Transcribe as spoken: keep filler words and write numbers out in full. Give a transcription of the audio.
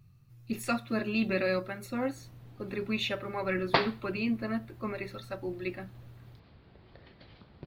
Il software libero e open source contribuisce a promuovere lo sviluppo di Internet come risorsa pubblica.